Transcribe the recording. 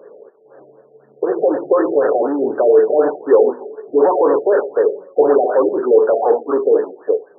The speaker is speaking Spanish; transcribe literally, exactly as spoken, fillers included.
Esta histórica herramienta de traducción llegó a conocerse como la políglota complutense.